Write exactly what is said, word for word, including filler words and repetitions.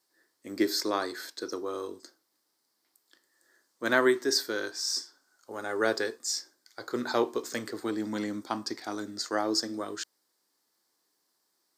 and gives life to the world. When I read this verse, or when I read it, I couldn't help but think of William William Pantycelyn's rousing Welsh